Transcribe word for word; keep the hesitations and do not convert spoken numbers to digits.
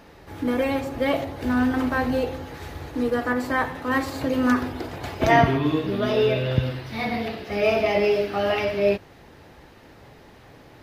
Dari S D nol enam pagi, Megakarsa, kelas lima. Saya Jubair, saya dari, saya dari sekolah S D